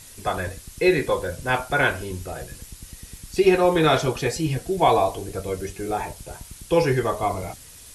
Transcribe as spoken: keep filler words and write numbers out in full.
eritoten näppärän hintainen. Siihen ominaisuuksia, siihen kuvalaatuun, mitä toi pystyy lähettämään. Tosi hyvä kamera.